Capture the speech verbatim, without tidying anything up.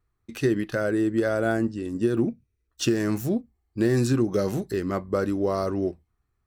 Ko ebitaala ebya langi enjeru, kyenvu n'enzirugavu emabbali waalwo.